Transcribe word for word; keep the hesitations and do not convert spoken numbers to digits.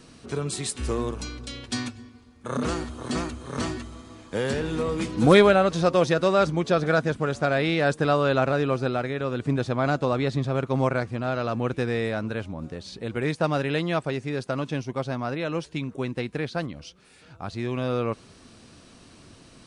Transistor. Ra, ra, ra. Muy buenas noches a todos y a todas, muchas gracias por estar ahí, a este lado de la radio, los del larguero del fin de semana, todavía sin saber cómo reaccionar a la muerte de Andrés Montes. El periodista madrileño ha fallecido esta noche en su casa de Madrid a los cincuenta y tres años. Ha sido uno de los